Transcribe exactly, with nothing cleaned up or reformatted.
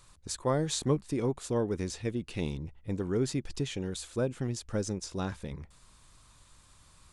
The squire smote the oak floor with his heavy cane, and the rosy petitioners fled from his presence laughing.